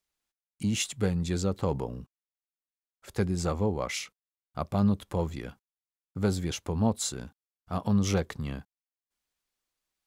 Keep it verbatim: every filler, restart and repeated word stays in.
Iść będzie za tobą. Wtedy zawołasz, a Pan odpowie. Wezwiesz pomocy, a On rzeknie.